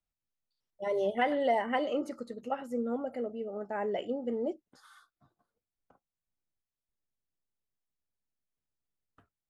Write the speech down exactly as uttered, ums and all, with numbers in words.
يعني هل هل انت كنت بتلاحظي ان هم كانوا بيبقوا متعلقين بالنت؟